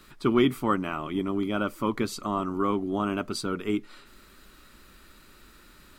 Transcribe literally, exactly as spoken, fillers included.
to wait for now. You know, we got to focus on Rogue One and Episode eight.